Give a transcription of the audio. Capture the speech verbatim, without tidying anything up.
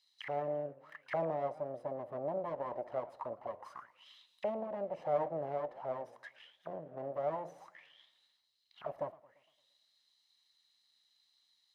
Schon, schon eher im Sinne von Minderwertigkeitskomplex. Demut und Bescheidenheit heißt, man weiß, auf der